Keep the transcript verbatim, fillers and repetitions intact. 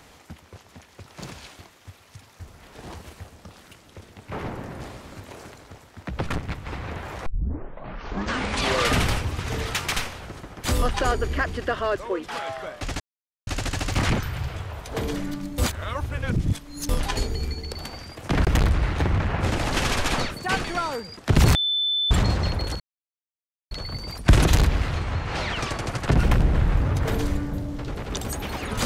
Hostiles have captured the hard point. Stun drone!